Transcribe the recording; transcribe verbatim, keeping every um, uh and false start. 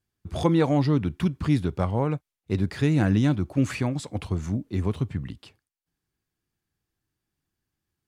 Le premier enjeu de toute prise de parole est de créer un lien de confiance entre vous et votre public.